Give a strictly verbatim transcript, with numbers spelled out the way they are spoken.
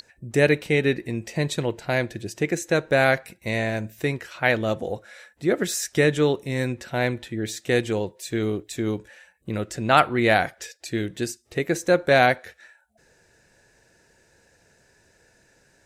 dedicated, intentional time to just take a step back and think high level. Do you ever schedule in time to your schedule to, to, you know, to not react, to just take a step back,